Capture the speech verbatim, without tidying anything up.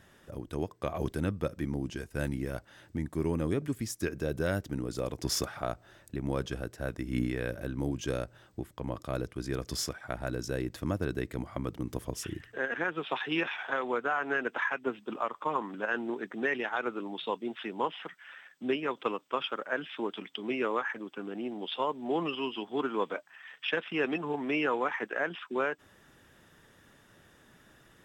أو توقع أو تنبأ بموجة ثانية من كورونا، ويبدو في استعدادات من وزارة الصحة لمواجهة هذه الموجة وفق ما قالت وزيرة الصحة هالة زايد. فماذا لديك محمد من تفاصيل؟ هذا صحيح، ودعنا نتحدث بالأرقام، لأنه إجمالي عدد المصابين في مصر مئة وثلاثة عشر ألف وثلاثمئة وواحد وثمانين مصاب منذ ظهور الوباء، شفي منهم مئة وواحد ألف و